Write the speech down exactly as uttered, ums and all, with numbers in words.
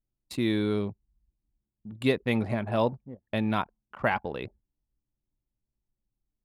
to get things handheld Yeah. and not crappily.